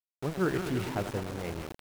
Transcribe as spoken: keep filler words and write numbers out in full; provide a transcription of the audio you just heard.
Wonder if he has a name.